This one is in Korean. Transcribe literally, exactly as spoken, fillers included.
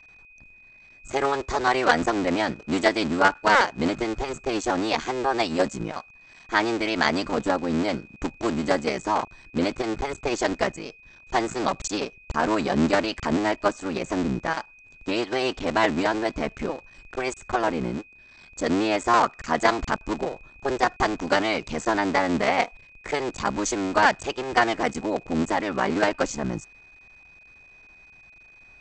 새로운 터널이 완성되면 뉴저지 뉴아크와 맨해튼 펜스테이션이 한 번에 이어지며 한인들이 많이 거주하고 있는 북부 뉴저지에서 맨해튼 펜스테이션까지 환승 없이 바로 연결이 가능할 것으로 예상됩니다. 게이트웨이 개발위원회 대표 크리스 컬러리는 전미에서 가장 바쁘고 혼잡한 구간을 개선한다는데 큰 자부심과 책임감을 가지고 공사를 완료할 것이라면서